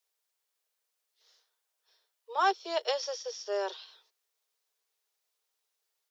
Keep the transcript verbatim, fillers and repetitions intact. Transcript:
мафия ссср